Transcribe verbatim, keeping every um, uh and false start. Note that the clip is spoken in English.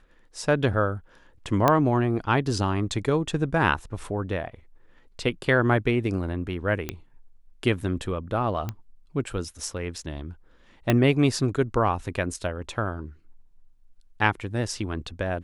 said to her, "Tomorrow morning I design to go to the bath before day. Take care my bathing linen be ready. Give them to Abdallah," which was the slave's name, "and make me some good broth against I return." After this he went to bed.